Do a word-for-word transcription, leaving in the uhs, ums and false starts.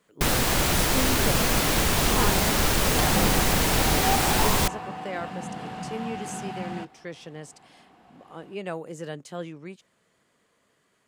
Physical therapist, continue to see their nutritionist. Uh, you know, is it until you reach